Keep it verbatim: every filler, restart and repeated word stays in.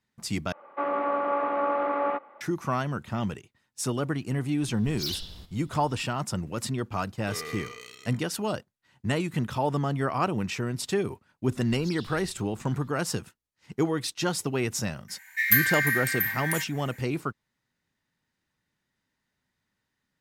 To you by true crime or comedy, celebrity interviews or news, you call the shots on what's in your podcast queue. And guess what? Now you can call them on your auto insurance too with the Name Your Price tool from Progressive. It works just the way it sounds. You tell Progressive how much you want to pay for